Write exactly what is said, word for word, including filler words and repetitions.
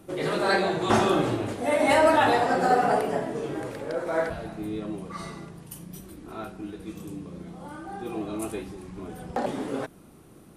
यसमा ताराको गुरु ए हेबाट हेबाट तारा लागि छ ती अमो आ कुलले ती जुम त्यो रमजानमा चाहिँ